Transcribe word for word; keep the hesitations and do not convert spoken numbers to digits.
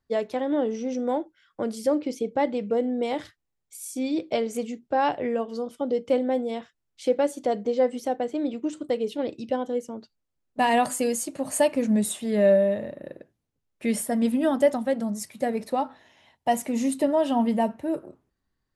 il y a carrément un jugement en disant que c'est pas des bonnes mères si elles éduquent pas leurs enfants de telle manière. Je sais pas si tu as déjà vu ça passer, mais du coup, je trouve ta question, elle est hyper intéressante. Bah alors c'est aussi pour ça que je me suis euh, que ça m'est venu en tête en fait d'en discuter avec toi parce que justement j'ai envie d'un peu